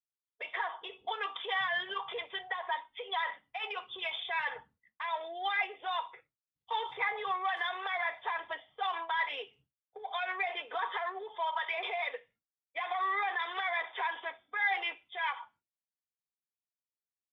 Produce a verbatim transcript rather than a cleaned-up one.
Because if you can't look into that a thing as education and wise up, how can you run a marathon for somebody who already got a roof over their head? You're going to run a marathon for furniture.